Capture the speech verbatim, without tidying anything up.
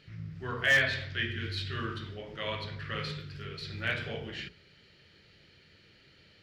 We're asked to be good stewards of what God's entrusted to us, and that's what we should